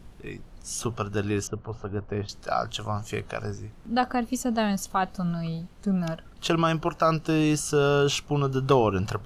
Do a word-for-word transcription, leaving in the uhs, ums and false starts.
e super delir să poți să gătești altceva în fiecare zi. Dacă ar fi să dai un sfat unui tânăr? Cel mai important e să-și pună de două ori întrebări